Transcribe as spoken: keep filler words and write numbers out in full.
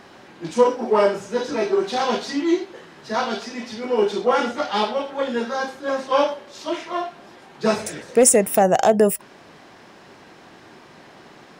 nshobora kurwanisa kiragiro cyaba kibi cyaba kiri kibi no kirwanisa abo kubona that sense of social justice. Blessed Father Adolf